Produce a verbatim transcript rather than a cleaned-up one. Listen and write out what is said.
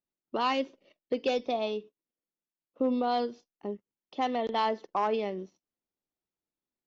Rice, spaghetti, hummus, and caramelized onions.